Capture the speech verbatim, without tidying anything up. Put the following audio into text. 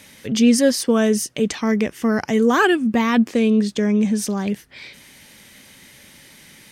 Jesus was a target for a lot of bad things during his life.